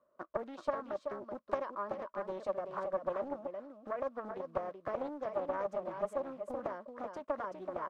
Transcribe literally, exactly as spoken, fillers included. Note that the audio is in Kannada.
ಒಡಿಶಾ ಮತ್ತು ಉತ್ತರ ಆಂಧ್ರ ಪ್ರದೇಶದ ಭಾಗಗಳನ್ನು ಒಳಗೊಂಡಿದ್ದ ಕಳಿಂಗದ ರಾಜನ ಹೆಸರು ಕೂಡ ಖಚಿತವಾಗಿಲ್ಲ.